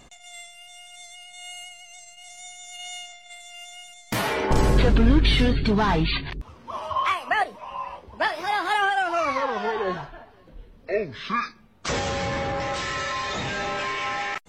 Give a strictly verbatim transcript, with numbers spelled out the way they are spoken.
The Bluetooth device. Hey, Brody. Brody, hold on, hold on, hold on, hold on, hold on, hold on. Oh, shit.